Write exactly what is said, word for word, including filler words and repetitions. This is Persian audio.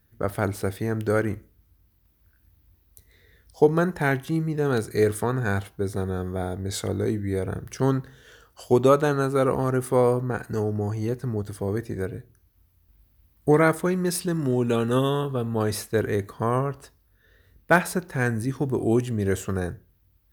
و فلسفی هم داریم. خب من ترجیح میدم از عرفان حرف بزنم و مثالایی بیارم، چون خدا در نظر عارفا معنا و ماهیت متفاوتی داره. عرفایی مثل مولانا و مایستر اکهارت بحث تنزیه رو به اوج میرسونن